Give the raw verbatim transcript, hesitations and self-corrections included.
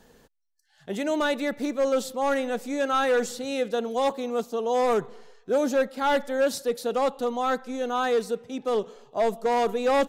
And you know, my dear people, this morning, if you and I are saved and walking with the Lord, those are characteristics that ought to mark you and I as the people of God. We ought